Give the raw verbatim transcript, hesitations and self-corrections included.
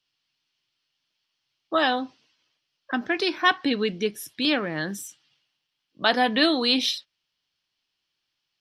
Well, I'm pretty happy with the experience, but I do wish